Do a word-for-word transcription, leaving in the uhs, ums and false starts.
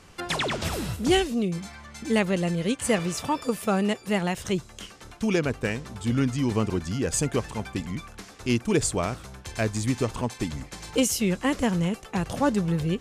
Bienvenue. La Voix de l'Amérique, service francophone vers l'Afrique. Tous les matins, du lundi au vendredi à cinq heures trente P U et tous les soirs à dix-huit heures trente P U. Et sur Internet à w w w